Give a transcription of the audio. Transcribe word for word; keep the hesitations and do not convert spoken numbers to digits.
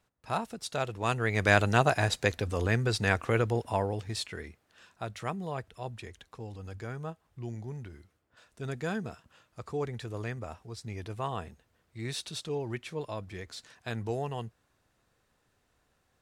Parfitt started wondering about another aspect of the Lemba's now credible oral history, a drum-like object called the Ngoma Lungundu. The Ngoma, according to the Lemba, was near divine, used to store ritual objects and borne on